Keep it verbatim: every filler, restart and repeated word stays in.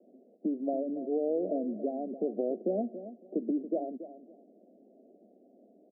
Steve Martin's role and John Travolta to be John.